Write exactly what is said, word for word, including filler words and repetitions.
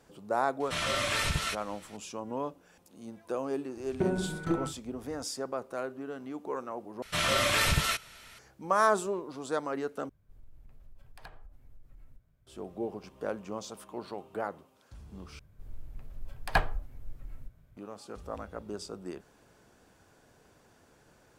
D'água já não funcionou, então ele, ele, eles conseguiram vencer a Batalha do Irani, o coronel João. Mas o José Maria também. Seu gorro de pele de onça ficou jogado no chão. Iram acertar na cabeça dele.